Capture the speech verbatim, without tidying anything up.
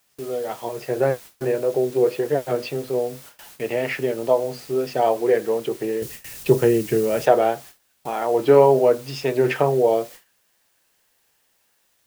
司，然后前三年的工作其实非常轻松，每天十点钟到公司，下午五点钟就可以就可以这个下班啊。我就我以前就称我